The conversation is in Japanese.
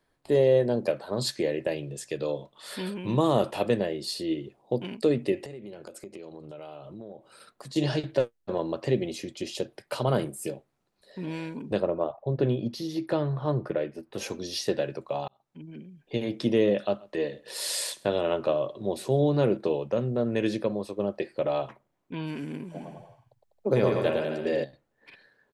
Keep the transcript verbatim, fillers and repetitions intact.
で、なんか楽しくやりたいんですけど、うん、まあ食べないし、ほっうん。といてテレビなんかつけて読むんだら、もう口に入ったまんまテレビに集中しちゃって噛まないんですよ。うん。だからまあ本当にいちじかんはんくらいずっと食事してたりとか、うん。平気であって、だからなんかもうそうなるとだんだん寝る時間も遅くなっていくから、うん。うん。みたいな感じで、